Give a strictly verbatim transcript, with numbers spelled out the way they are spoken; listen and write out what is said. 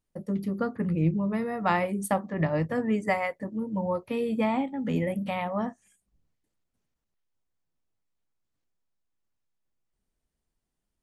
Tôi chưa có kinh nghiệm mua vé máy bay, xong tôi đợi tới visa tôi mới mua, cái giá nó bị lên cao á.